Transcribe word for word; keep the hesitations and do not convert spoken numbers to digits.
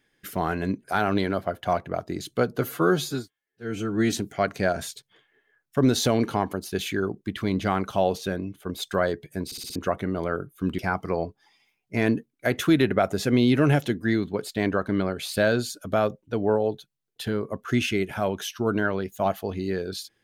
fun. And I don't even know if I've talked about these, but the first is there's a recent podcast from the S O N conference this year between John Collison from Stripe and Druckenmiller from Duke Capital. And I tweeted about this. I mean, you don't have to agree with what Stan Druckenmiller says about the world to appreciate how extraordinarily thoughtful he is.